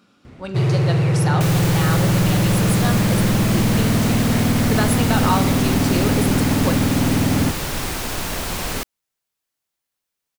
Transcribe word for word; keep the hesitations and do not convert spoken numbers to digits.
when you did them yourself, and now with the Gammy system, is completely different. The best thing about Ologies too is it's quick.